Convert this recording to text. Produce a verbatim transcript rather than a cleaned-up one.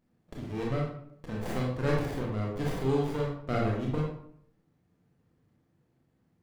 Cinema, canção tradicional de Souza, Paraíba.